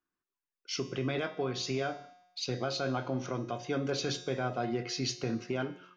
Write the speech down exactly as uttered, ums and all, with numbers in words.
Su primera poesía se basa en la confrontación desesperada y existencial